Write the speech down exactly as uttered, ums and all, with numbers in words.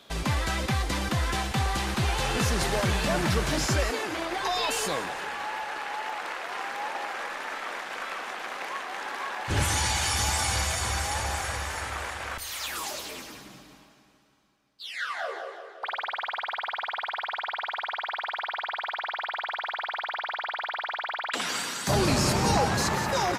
This is one hundred percent awesome. Holy smokes!